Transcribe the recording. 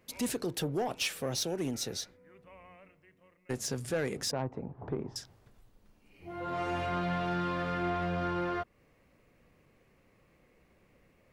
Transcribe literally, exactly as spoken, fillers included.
It's difficult to watch for us audiences. It's a very exciting piece.